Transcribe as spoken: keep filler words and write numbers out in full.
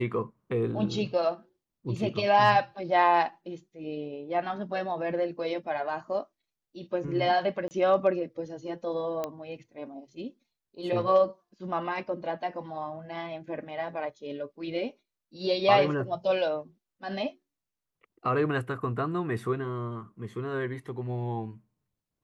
chico, un el, chico, un y se chico. Ujú, queda, pues ya, este, ya no se puede mover del cuello para abajo, y pues le ujú, da depresión porque pues hacía todo muy extremo y así. Y sí. luego su mamá contrata como a una enfermera para que lo cuide, y ella Ahora que es me la, como todo lo, ¿mande? ahora que me la estás contando, me suena, me suena de haber visto como.